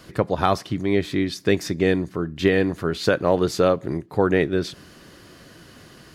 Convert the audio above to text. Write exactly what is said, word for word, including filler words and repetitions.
A couple of housekeeping issues. Thanks again for Jen for setting all this up and coordinating this.